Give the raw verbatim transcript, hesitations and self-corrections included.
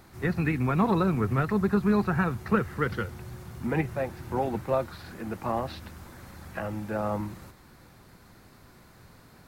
Yes, indeed, and we're not alone with Myrtle because we also have Cliff Richard. Many thanks for all the plugs in the past, and um,